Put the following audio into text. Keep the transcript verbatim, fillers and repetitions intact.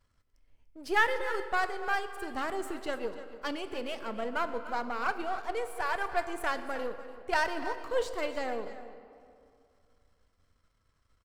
જ્યારે મેં ઉત્પાદનમાં એક સુધારો સૂચવ્યો અને તેને અમલમાં મૂકવામાં આવ્યો અને સારો પ્રતિસાદ મળ્યો, ત્યારે હું ખુશ થઈ ગયો.